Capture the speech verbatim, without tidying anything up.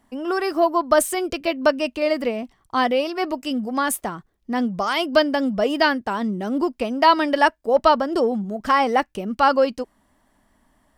ಬೆಂಗ್ಳೂರಿಗ್ ಹೋಗೋ ಬಸ್ಸಿನ್ ಟಿಕೆಟ್ ಬಗ್ಗೆ ಕೇಳಿದ್ರೆ ಆ ರೈಲ್ವೆ ಬುಕಿಂಗ್ ಗುಮಾಸ್ತ ನಂಗ್ ಬಾಯಿಗ್ ಬಂದಂಗ್ ಬೈದಾಂತ ನಂಗೂ ಕೆಂಡಾಮಂಡಲ ಕೋಪ ಬಂದು ಮುಖ ಎಲ್ಲ ಕೆಂಪಾಗೋಯ್ತು.